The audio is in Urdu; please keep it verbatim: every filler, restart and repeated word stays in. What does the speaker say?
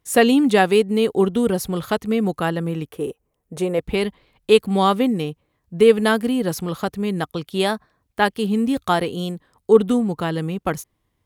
سلیم جاوید نے اردو رسم الخط میں مکالمے لکھے جنہیں پھر ایک معاون نے دیوناگری رسم الخط میں نقل کیا تاکہ ہندی قارئین اردو مکالمے پڑھ سکیں۔